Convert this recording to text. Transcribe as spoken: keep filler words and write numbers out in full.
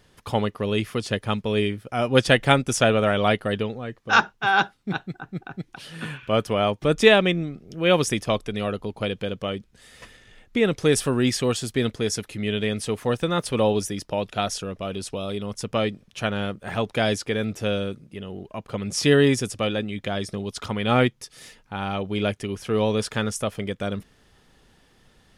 comic relief, which I can't believe, uh, which I can't decide whether I like or I don't like. But, but well, but yeah, I mean, we obviously talked in the article quite a bit about being a place for resources, being a place of community and so forth. And that's what always these podcasts are about as well. You know, it's about trying to help guys get into, you know, upcoming series. It's about letting you guys know what's coming out. Uh, we like to go through all this kind of stuff and get that in.